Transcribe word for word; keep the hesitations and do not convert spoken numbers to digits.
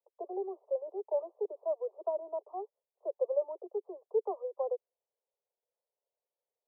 ଯେତେବେଳେ ମୁଁ ଶ୍ରେଣୀରେ କୌଣସି ବିଷୟ ବୁଝିପାରୁନଥାଏ ସେତେବେଳେ ମୁଁ ଟିକେ ଚିନ୍ତିତ ହୋଇପଡ଼େ।